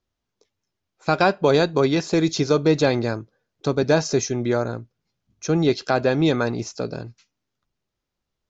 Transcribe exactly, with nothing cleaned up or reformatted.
فقط باید با یه سری چیزا بجنگم تا به دستشون بیارم، چون یک قدمی من ایستادن.